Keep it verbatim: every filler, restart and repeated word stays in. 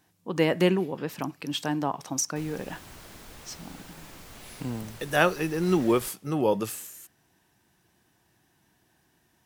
Og det, det lover Frankenstein da at han skal gjøre. Så. Mm. Det er jo noe, noe av det